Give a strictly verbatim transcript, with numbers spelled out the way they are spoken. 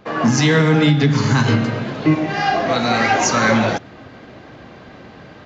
Zero need to clap. But, uh, sorry, I'm